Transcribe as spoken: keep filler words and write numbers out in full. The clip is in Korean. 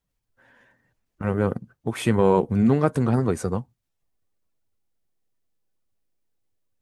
그러면 혹시 뭐 운동 같은 거 하는 거 있어 너?